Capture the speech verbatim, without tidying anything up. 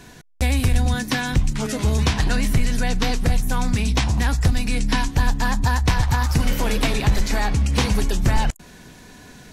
Can't hit it one time, multiple. I know you see this red, red, racks on me. Now come and get high, high, high, high, high. twenty, forty, eighty out the trap. Hit it with the rap.